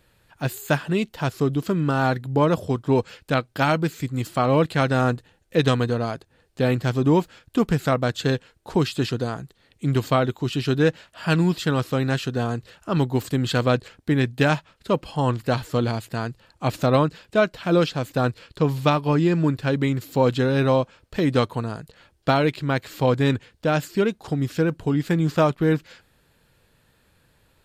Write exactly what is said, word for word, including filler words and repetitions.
از صحنه تصادف مرگبار خودرو در غرب سیدنی فرار کردند ادامه دارد. در این تصادف دو پسر بچه کشته شدند. این دو فرد کشته شده هنوز شناسایی نشدند، اما گفته می شود بین ده تا پانزده سال هستند. افسران در تلاش هستند تا وقایع منتهی به این فاجعه را پیدا کنند. برک مکفادن، دستیار کمیسر پلیس نیو ساوت ولز